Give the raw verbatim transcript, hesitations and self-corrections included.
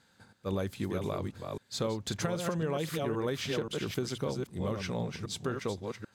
the life you would love. So to transform your life, your relationships, your physical, emotional, spiritual,